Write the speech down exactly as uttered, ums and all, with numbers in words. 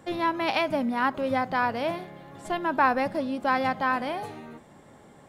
တင်ရမယ့်ဧည့်သည်များတွေ့ရတာတယ်စိတ်မပါပဲခရီးသွားရတာတယ်